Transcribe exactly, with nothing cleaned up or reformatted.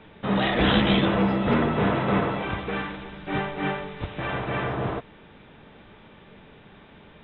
Where are you?